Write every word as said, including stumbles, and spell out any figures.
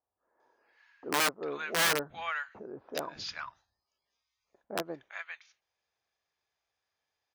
Deliver, Deliver water, water to the cell. To the cell. I've been, I've been